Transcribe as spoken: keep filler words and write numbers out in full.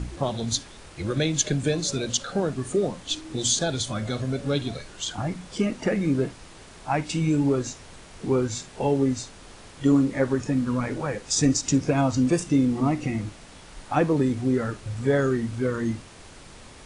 problems, he remains convinced that its current reforms will satisfy government regulators. I can't tell you that I T U was was always doing everything the right way. Since two thousand fifteen, when I came, I believe we are very, very